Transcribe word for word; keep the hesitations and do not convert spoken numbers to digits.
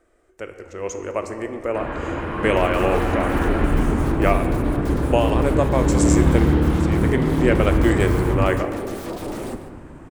kun se osuu, ja varsinkin kun pelaa, pelaaja loukkaantuu. Ja Maalahden tapauksessa sitten siitäkin viemällä tyhjentyminen aika